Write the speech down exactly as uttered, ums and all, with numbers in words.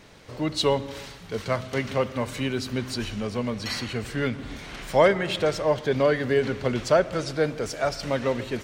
Gut so, der Tag bringt heute noch vieles mit sich und da soll man sich sicher fühlen. Ich freue mich, dass auch der neu gewählte Polizeipräsident das erste Mal, glaube ich, jetzt